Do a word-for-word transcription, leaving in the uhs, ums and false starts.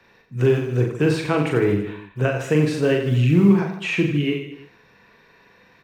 the, the this country that thinks that you should be